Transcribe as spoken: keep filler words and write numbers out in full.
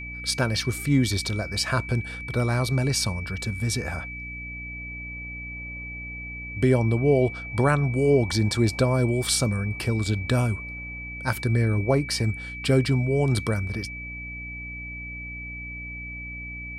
Stannis refuses to let this happen, but allows Melisandre to visit her. Beyond the wall, Bran wargs into his direwolf summer and kills a doe. After Meera wakes him, Jojen warns Bran that it's